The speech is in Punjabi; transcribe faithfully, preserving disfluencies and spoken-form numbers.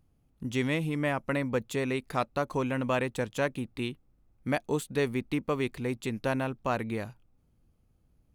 ਜਿਵੇਂ ਹੀ ਮੈਂ ਆਪਣੇ ਬੱਚੇ ਲਈ ਖਾਤਾ ਖੋਲ੍ਹਣ ਬਾਰੇ ਚਰਚਾ ਕੀਤੀ, ਮੈਂ ਉਸ ਦੇ ਵਿੱਤੀ ਭਵਿੱਖ ਲਈ ਚਿੰਤਾ ਨਾਲ ਭਰ ਗਿਆ।